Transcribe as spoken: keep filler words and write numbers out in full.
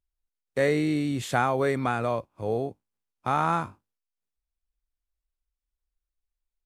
A sao ê mà lo hổ. À.